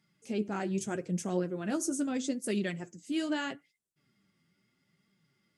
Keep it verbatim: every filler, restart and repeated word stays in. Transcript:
keeper, you try to control everyone else's emotions so you don't have to feel that.